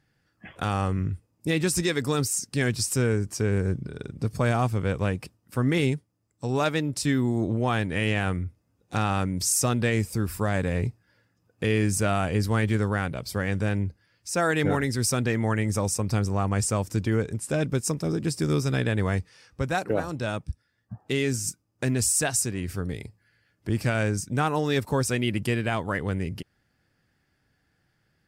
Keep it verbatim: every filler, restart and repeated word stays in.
Um, yeah, just to give a glimpse, you know, just to to to play off of it. Like for me, eleven to one a m um, Sunday through Friday is uh, is when I do the roundups, right? And then Saturday sure. mornings or Sunday mornings, I'll sometimes allow myself to do it instead, but sometimes I just do those at night anyway. But that yeah. roundup is a necessity for me because not only, of course, I need to get it out right when the